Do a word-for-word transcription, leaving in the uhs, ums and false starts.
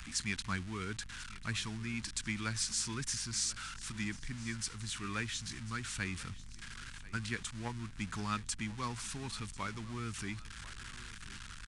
takes me at my word, I shall need to be less solicitous for the opinions of his relations in my favour, and yet one would be glad to be well thought of by the worthy.